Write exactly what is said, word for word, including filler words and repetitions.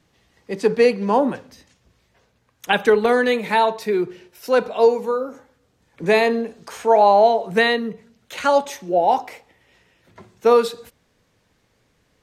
It's a big moment. After learning how to flip over, then crawl, then couch walk, those